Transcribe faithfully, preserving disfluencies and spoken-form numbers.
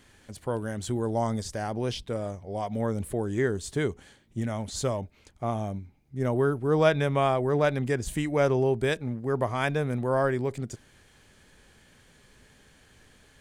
programs who were long established, uh, a lot more than four years too, you know. So, um, you know, we're we're letting him uh, we're letting him get his feet wet a little bit, and we're behind him, and we're already looking at the